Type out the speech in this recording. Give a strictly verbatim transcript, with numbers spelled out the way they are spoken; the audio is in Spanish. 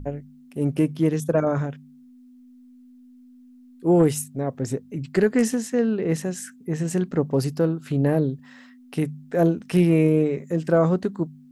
¿En qué quieres trabajar? Uy, no, pues eh, creo que ese es el, esa es- ese es el propósito al final, que, al, que el trabajo te ocupe